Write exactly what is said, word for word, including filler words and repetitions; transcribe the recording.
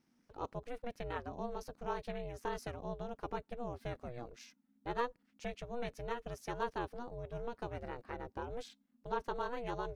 Apokrif metinlerde olması Kur'an-ı Kerim'in insan eseri olduğunu kabak gibi ortaya koyuyormuş. Neden? Çünkü bu metinler Hristiyanlar tarafından uydurma kabul edilen kaynaklarmış. Bunlar tamamen yalan